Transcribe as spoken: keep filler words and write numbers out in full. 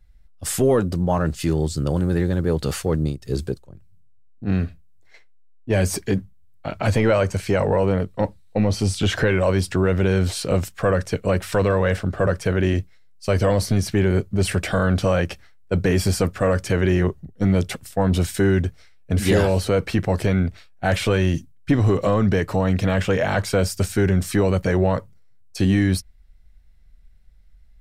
afford the modern fuels, and the only way they're going to be able to afford meat is Bitcoin. Mm. Yeah, it's, it. I think about like the fiat world, and it almost has just created all these derivatives of productivity, like further away from productivity. It's like there almost needs to be this return to like the basis of productivity in the t- forms of food and fuel, yeah. so that people can actually, people who own Bitcoin can actually access the food and fuel that they want to use.